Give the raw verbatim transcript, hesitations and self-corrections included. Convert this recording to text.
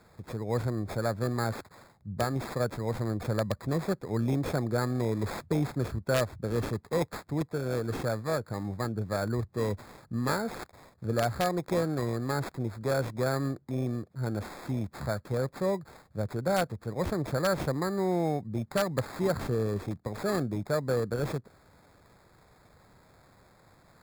אצל ראש הממשלה ומאסק במשרד של ראש הממשלה בכנסת, עולים שם גם uh, לספייס משותף ברשת אקס, טוויטר uh, לשעבר, כמובן בבעלות uh, מאסק, ולאחר מכן uh, מאסק נפגש גם עם הנשיא יצחק הרצוג, ואת יודעת, אצל ראש הממשלה שמענו בעיקר בשיח ש... שהתפרסם, בעיקר ברשת